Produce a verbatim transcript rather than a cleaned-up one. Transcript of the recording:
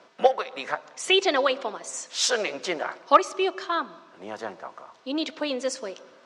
魔鬼离开 Satan away from us. 圣灵进来 Holy Spirit come. 你要这样祷告 You need to pray in this way.